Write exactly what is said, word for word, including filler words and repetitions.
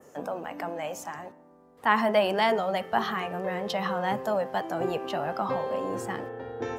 都唔係咁理想。但係佢哋咧努力不懈咁樣，最後咧都會畢到業，做一個好嘅醫生。